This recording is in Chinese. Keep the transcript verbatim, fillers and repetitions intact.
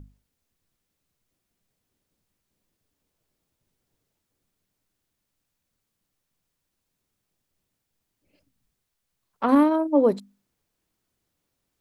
啊，我